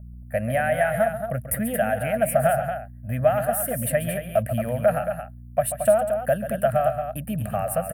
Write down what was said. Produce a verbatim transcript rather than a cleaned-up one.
कन्यायाः पृथ्वीराजेन सह विवाहस्य विषये अभियोगः पश्चात् कल्पितः इति भासते।